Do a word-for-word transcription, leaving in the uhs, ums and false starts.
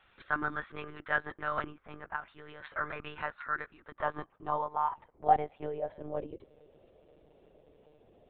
someone listening who doesn't know anything about Helios, or maybe has heard of you but doesn't know a lot, what is Helios and what do you do?